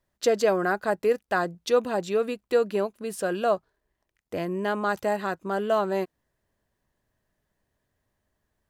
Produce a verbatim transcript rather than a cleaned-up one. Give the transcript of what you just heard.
रातच्या जेवणाखातीर ताज्ज्यो भाजयो विकत्यो घेवंक विसरलों तेन्ना माथ्यार हात मारलो हांवें.